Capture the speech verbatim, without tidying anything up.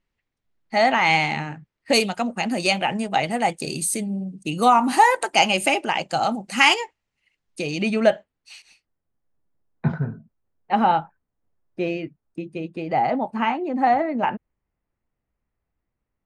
Thế là khi mà có một khoảng thời gian rảnh như vậy, thế là chị xin chị gom hết tất cả ngày phép lại cỡ một tháng á, chị đi du lịch. Ờ, chị chị chị chị để một tháng như thế, lãnh